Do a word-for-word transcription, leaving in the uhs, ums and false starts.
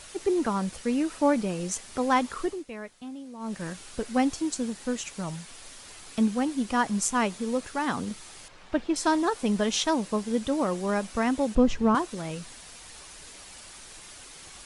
had been gone three or four days, the lad couldn't bear it any longer, but went into the first room. And when he got inside, he looked round, but he saw nothing but a shelf over the door where a bramble bush rod lay.